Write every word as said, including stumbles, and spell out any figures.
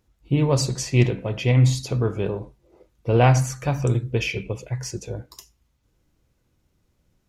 He was succeeded by James Turberville, the last Catholic bishop of Exeter.